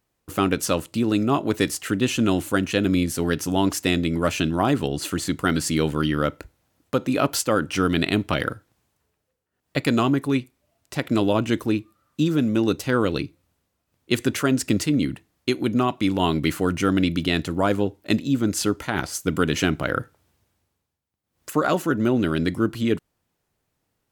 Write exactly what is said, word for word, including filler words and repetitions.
found itself dealing not with its traditional French enemies or its long-standing Russian rivals for supremacy over Europe, but the upstart German Empire. Economically, technologically, even militarily, if the trends continued, it would not be long before Germany began to rival and even surpass the British Empire. For Alfred Milner and the group he had